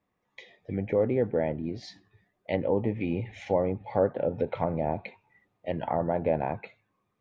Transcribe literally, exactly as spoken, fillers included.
The majority are brandies, and eau-de-vie forming part of the cognac and armagnac.